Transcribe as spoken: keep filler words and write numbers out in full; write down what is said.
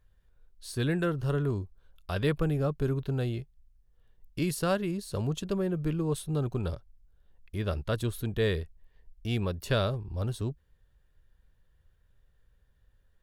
Cylinder ధరలు అదేపనిగా పెరుగుతున్నాయి. ఈసారి సముచితమైన బిల్లు వస్తుందనుకున్నా, ఇదంతా చూస్తుంటే ఈ మధ్య మనసు